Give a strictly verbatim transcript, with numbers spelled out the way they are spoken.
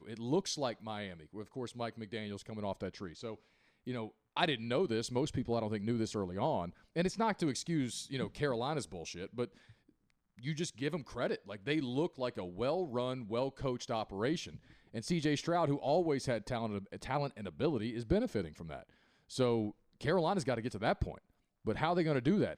It looks like Miami. Of course, Mike McDaniel's coming off that tree. So, you know, I didn't know this. Most people, I don't think, knew this early on. And it's not to excuse, you know, Carolina's bullshit, but you just give them credit. Like, they look like a well-run, well-coached operation. And C J Stroud, who always had talent, talent and ability, is benefiting from that. So Carolina's got to get to that point. But how are they going to do that?